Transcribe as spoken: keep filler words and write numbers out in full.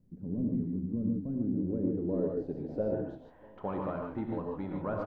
Colombia, with drugs finding their way to large city centers. twenty-five people have been arrested.